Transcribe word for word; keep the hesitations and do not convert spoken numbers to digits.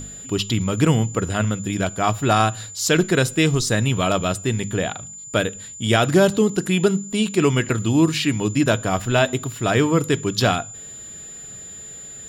ਪੁਸ਼ਟੀ ਮਗਰੋਂ ਪ੍ਰਧਾਨ ਮੰਤਰੀ ਦਾ ਕਾਫਲਾ ਸੜਕ ਰਸਤੇ ਹੁਸੈਨੀ ਵਾਲਾ ਵਾਸਤੇ ਨਿਕਲਿਆ, ਪਰ ਯਾਦਗਾਰ ਤੋਂ ਤਕਰੀਬਨ ਤੀਹ ਕਿਲੋਮੀਟਰ ਦੂਰ ਸ਼੍ਰੀ ਮੋਦੀ ਦਾ ਕਾਫਲਾ ਇੱਕ ਫਲਾਈਓਵਰ ਤੇ ਪੁੱਜਾ